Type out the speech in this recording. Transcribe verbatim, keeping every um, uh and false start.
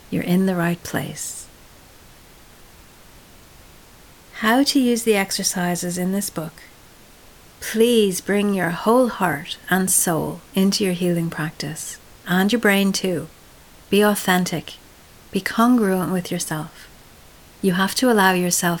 You're in the right place. How to use the exercises in this book. Please bring your whole heart and soul into your healing practice, and your brain too. Be authentic. Be congruent with yourself. You have to allow yourself